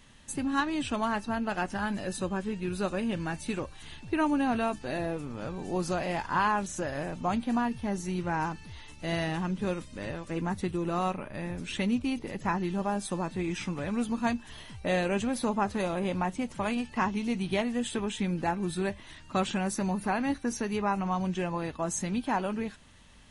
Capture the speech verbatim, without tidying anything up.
همین شما حتما و قطعا صحبت دیروز آقای همتی رو پیرامون حالا اوضاع ارز، بانک مرکزی و همینطور قیمت دلار شنیدید، تحلیل ها و صحبت های ایشون رو. امروز میخوایم راجع به صحبت های آقای همتی اتفاقا یک تحلیل دیگری داشته باشیم در حضور کارشناس محترم اقتصادی برنامه‌مون جناب آقای قاسمی که الان روی